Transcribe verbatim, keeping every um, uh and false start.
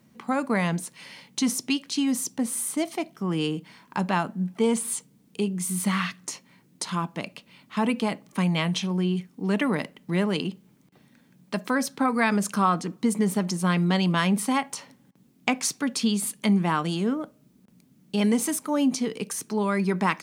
programs to speak to you specifically about this exact topic, how to get financially literate, really. The first program is called Business of Design Money Mindset, Expertise and Value. And this is going to explore your back